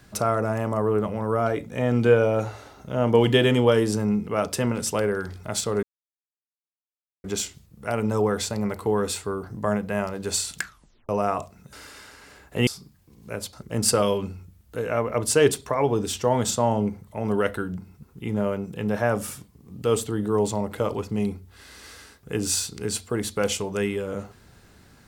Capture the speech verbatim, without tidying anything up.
tired I am, I really don't want to write. And uh, um, but we did anyways, and about ten minutes later, I started just out of nowhere singing the chorus for Burn It Down. It just fell out. And that's and so I, I would say it's probably the strongest song on the record, you know, and, and to have those three girls on a cut with me is is pretty special. They uh,